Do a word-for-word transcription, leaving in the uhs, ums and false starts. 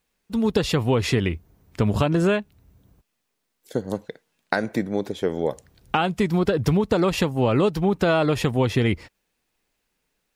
דמות השבוע שלי. אתה מוכן לזה? אנטי דמות השבוע. אנטי דמות, דמות הלא שבוע, לא דמות הלא שבוע שלי.